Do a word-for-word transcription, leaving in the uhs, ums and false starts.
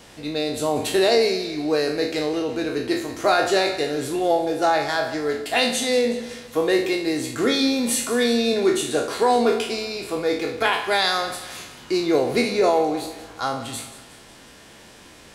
Handyman Zone. Today we're making a little bit of a different project, and as long as I have your attention for making this green screen, which is a chroma key for making backgrounds in your videos, I'm just